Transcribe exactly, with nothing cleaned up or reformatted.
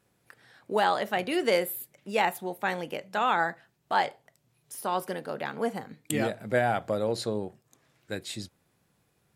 Well, if I do this, yes, we'll finally get Dar, but Saul's going to go down with him. Yeah, yeah, but, yeah, but also that she's